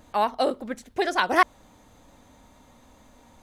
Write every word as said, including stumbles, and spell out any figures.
อ๋อเออกูเป็นเพื่อนเจ้าสาวก็ได้